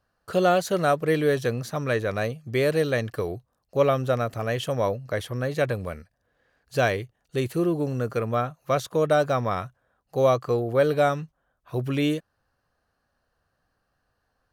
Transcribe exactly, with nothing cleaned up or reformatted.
खोला-सोनाब रेलवेजों सामलायजानाय बे रेललाइनखौ ग'लाम जाना थानाय समाव गायसननाय जादोंमोन, जाय लैथोरुगुं नोगोरमा वास्क' दा गामा, गवाखौ बेलगाम, हुबली